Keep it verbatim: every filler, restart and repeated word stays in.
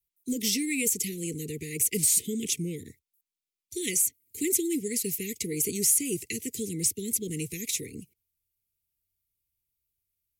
luxurious Italian leather bags, and so much more. Plus, Quince only works with factories that use safe, ethical, and responsible manufacturing.